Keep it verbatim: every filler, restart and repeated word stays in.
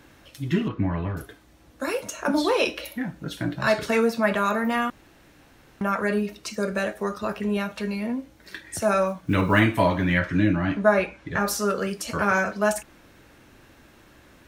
You do look more alert. Right? I'm that's, awake. Yeah, that's fantastic. I play with my daughter now. I'm not ready to go to bed at four o'clock in the afternoon. So no brain fog in the afternoon, right? Right. Yeah. Absolutely. Uh, less